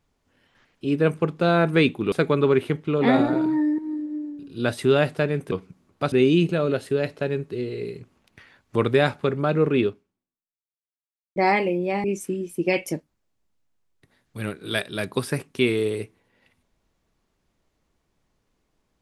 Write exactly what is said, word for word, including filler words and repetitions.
y transportar vehículos. O sea, cuando por ejemplo la, Ah, las ciudades están entre pasos de isla o las ciudades están en- eh, bordeadas por mar o río. dale, ya, sí, sí, sí, cacho. Bueno, la, la cosa es que